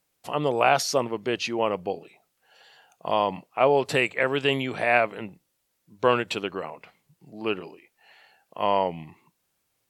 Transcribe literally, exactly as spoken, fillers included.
I'm the last son of a bitch you want to bully. Um, I will take everything you have and burn it to the ground, literally. Um,